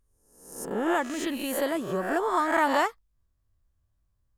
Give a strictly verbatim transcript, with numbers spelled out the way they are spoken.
Admission fees எல்லாம் எவ்வளவு வாங்குறாங்க?